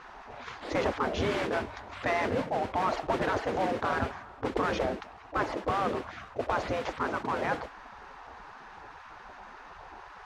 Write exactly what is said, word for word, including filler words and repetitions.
seja fadiga, febre ou tosse, poderá ser voluntário do projeto. Participando, o paciente faz a coleta